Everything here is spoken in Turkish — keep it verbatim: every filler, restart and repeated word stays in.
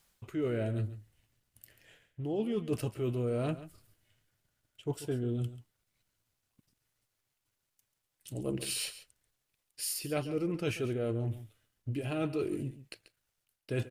Tapıyor yani. Ne oluyordu da tapıyordu o ya? Çok seviyordu. Olabilir. Silahlarını taşıyordu galiba. Bir, ha, da,